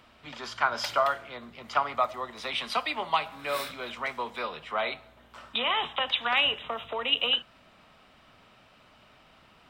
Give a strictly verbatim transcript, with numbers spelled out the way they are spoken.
Let me just kind of start and, and tell me about the organization. Some people might know you as Rainbow Village, right? Yes, that's right. For forty-eight